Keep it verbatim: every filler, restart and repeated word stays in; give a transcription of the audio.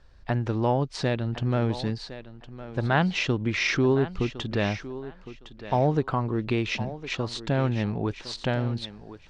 And the Lord said unto Moses, The man shall be surely put to death. All the congregation shall stone him with stones,